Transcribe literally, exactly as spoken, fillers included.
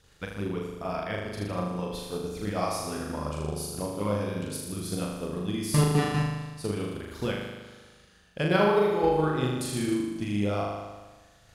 with uh, amplitude envelopes for the three oscillator modules. And I'll go ahead and just loosen up the release so we don't get a click. And now we're going to go over into the uh,